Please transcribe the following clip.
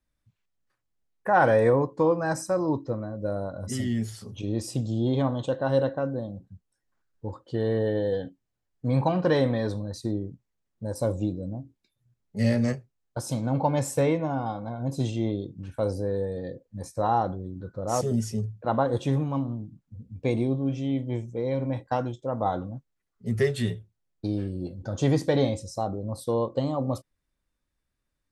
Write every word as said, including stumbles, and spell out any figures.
Cara, eu tô nessa luta, né, da, assim, Isso. de seguir realmente a carreira acadêmica, porque me encontrei mesmo nesse, nessa vida, né? É, né? Assim, não comecei na, na- antes de, de fazer mestrado e doutorado, Sim, sim. trabalho, eu tive uma- um período de viver no mercado de trabalho, né? Entendi. E então tive experiência, sabe? Eu não sou, tem algumas